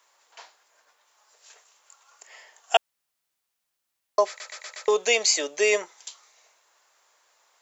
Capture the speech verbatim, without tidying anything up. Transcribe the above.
Тудым-сюдым.